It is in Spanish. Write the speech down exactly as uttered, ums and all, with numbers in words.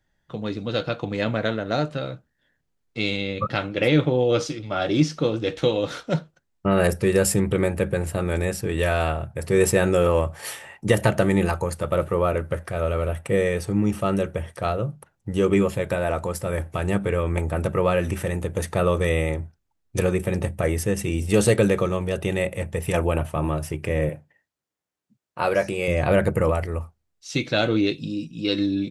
como decimos acá, comida mar a la lata, eh, cangrejos, mariscos, de todo. Nada, estoy ya simplemente pensando en eso y ya estoy deseando ya estar también en la costa para probar el pescado. La verdad es que soy muy fan del pescado. Yo vivo cerca de la costa de España, pero me encanta probar el diferente pescado de, de los diferentes países y yo sé que el de Colombia tiene especial buena fama, así que habrá que, habrá que probarlo. Sí, claro, y, y, y el,